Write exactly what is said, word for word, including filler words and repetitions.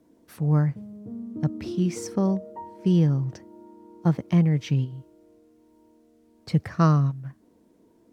for a peaceful field of energy to calm